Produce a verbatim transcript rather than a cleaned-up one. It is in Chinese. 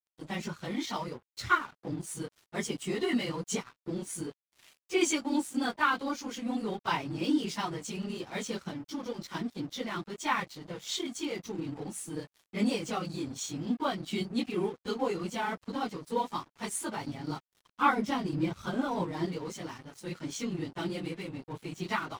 但是很少有差公司，而且绝对没有假公司。这些公司呢，大多数是拥有百年以上的经历，而且很注重产品质量和价值的世界著名公司，人家也叫隐形冠军。你比如德国有一家葡萄酒作坊，快四百年了，二战里面很偶然留下来的，所以很幸运，当年没被美国飞机炸到。